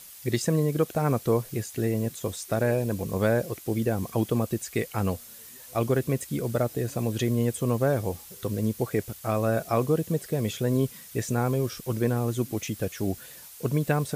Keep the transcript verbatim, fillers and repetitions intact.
Když se mě někdo ptá na to, jestli je něco staré nebo nové, odpovídám automaticky ano. Algoritmický obrat je samozřejmě něco nového, o tom není pochyb, ale algoritmické myšlení je s námi už od vynálezu počítačů. Odmítám se